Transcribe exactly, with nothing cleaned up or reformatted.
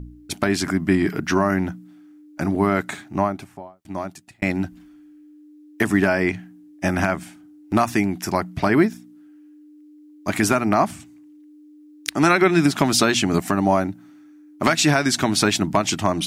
Just basically be a drone and work nine to five, nine to ten every day and have nothing to like play with? Like, is that enough? And then I got into this conversation with a friend of mine. I've actually had this conversation a bunch of times